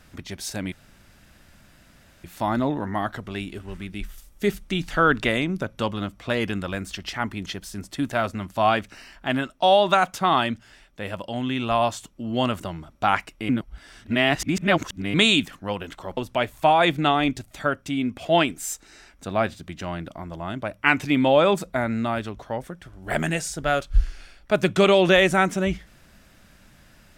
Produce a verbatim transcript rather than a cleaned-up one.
Championship semi-final. Remarkably, it will be the fifty-third game that Dublin have played in the Leinster Championship since two thousand five, and in all that time they have only lost one of them back in Meath. Rode into Croke by five nine to thirteen points. Delighted to be joined on the line by Anthony Moyles and Nigel Crawford to reminisce about, about the good old days, Anthony.